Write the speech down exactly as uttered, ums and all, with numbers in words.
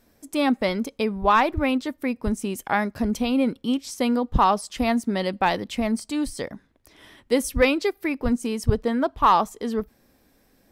dampened, a wide range of frequencies are contained in each single pulse transmitted by the transducer. This range of frequencies within the pulse is referred